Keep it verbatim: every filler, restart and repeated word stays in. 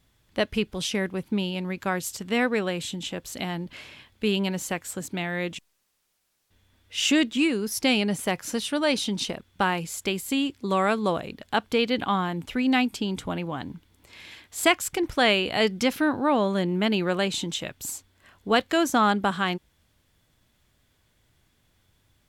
that people shared with me in regards to their relationships and being in a sexless marriage. Should You Stay in a Sexless Relationship by Stacy Laura Lloyd, updated on three nineteen twenty-one. Sex can play a different role in many relationships. What goes on behind